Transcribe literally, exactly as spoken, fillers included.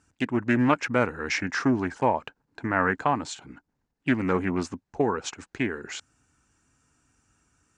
It would be much better, she truly thought, to marry Coniston, even though he was the poorest of peers.